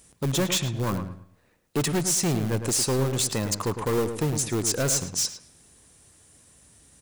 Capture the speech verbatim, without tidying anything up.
Objection one. It would seem that the soul understands corporeal things through its essence.